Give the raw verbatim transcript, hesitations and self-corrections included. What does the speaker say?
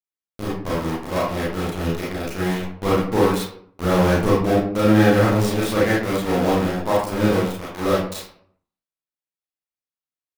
Probably crop hackers trying to take that tree. But of course, railhead book won't let him in their house just like Echoes will want to walk to the middle.